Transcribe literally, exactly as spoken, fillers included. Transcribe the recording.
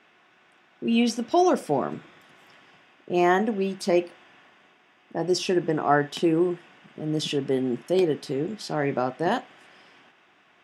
we use the polar form. And we take, now this should have been R two, and this should have been theta two. Sorry about that.